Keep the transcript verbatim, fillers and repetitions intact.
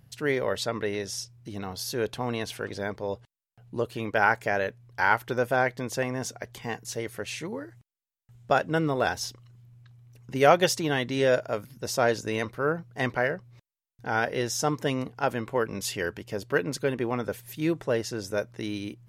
history, or somebody is, you know, Suetonius, for example, looking back at it after the fact and saying this, I can't say for sure. But nonetheless, the Augustine idea of the size of the emperor empire uh, is something of importance here, because Britain's going to be one of the few places that the